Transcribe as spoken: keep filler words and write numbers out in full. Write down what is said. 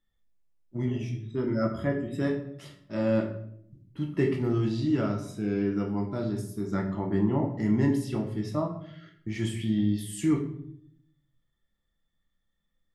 Oui, je sais, mais après, tu sais, euh, toute technologie a ses avantages et ses inconvénients. Et même si on fait ça, je suis sûr